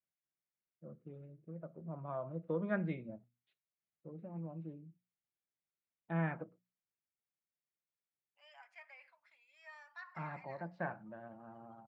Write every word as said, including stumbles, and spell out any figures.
Rồi thì thế là cũng hòm hòm đấy. Tối mình ăn gì nhỉ? Tối sẽ ăn món gì? À, c Thế ở trên đấy không khí, ơ, mát mẻ À, hay có đặc nào? sản, à